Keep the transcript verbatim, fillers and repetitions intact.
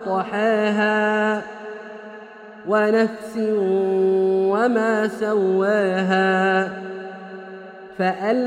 ضحاها ونفس وما سواها فألهمها